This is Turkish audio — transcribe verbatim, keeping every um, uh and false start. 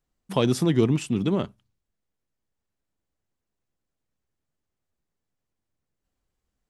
Faydasını görmüşsündür değil mi?